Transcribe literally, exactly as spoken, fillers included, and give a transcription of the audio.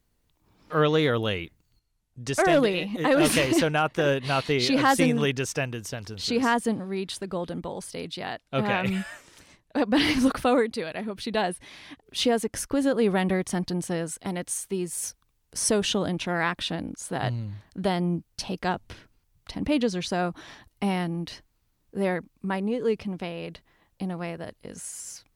Early or late? Distended, Early. I was okay, so not the not the obscenely distended sentences. She hasn't reached the golden bowl stage yet. Okay. Um, but I look forward to it. I hope she does. She has exquisitely rendered sentences, and it's these social interactions that mm. then take up ten pages or so, and they're minutely conveyed in a way that is